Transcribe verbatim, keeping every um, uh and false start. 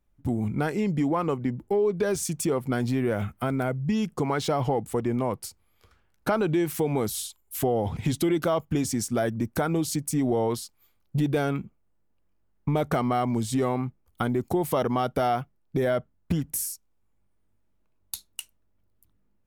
na im be one of the oldest city of Nigeria and a big commercial hub for the north. Kano dey famous for historical places like the Kano City Walls, Gidan Makama Museum, and the Kofar Mata, their pits.